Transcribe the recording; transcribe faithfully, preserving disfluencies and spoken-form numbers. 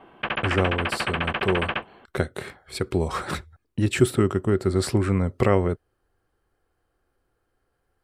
жаловаться на то, как все плохо. Я чувствую какое-то заслуженное право